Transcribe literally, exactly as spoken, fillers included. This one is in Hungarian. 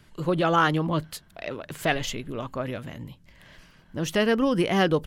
hogy a lányomat feleségül akarja venni. Na most erre Bródy eldobta